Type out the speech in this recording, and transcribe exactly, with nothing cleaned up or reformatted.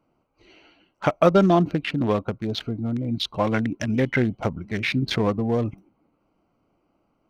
Her other non-fiction work appears frequently in scholarly and literary publications throughout the world.